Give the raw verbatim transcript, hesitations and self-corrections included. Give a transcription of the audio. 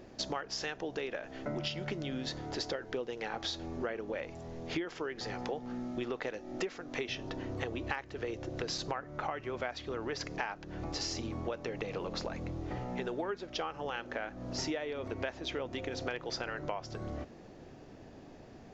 smart sample data, which you can use to start building apps right away. Here, for example, we look at a different patient and we activate the Smart Cardiovascular Risk app to see what their data looks like. In the words of John Halamka, C I O of the Beth Israel Deaconess Medical Center in Boston,